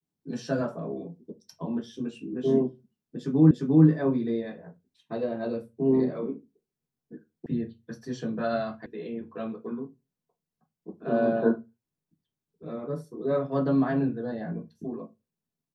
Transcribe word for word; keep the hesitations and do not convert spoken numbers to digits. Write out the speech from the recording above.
مش شغف أو أو مش مش مش إمم. مش goal مش goal أوي ليّا يعني، مش حاجة هدف ليّا إمم. أوي. في PlayStation بقى قد إيه والكلام ده كلّه. إمم، حلو. آآ آآ بس وده الحوار ده معايا من زمان يعني من الطفولة.